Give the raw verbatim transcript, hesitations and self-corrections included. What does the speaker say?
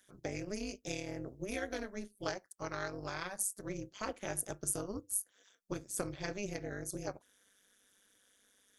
Bailey, and we are going to reflect on our last three podcast episodes with some heavy hitters. We have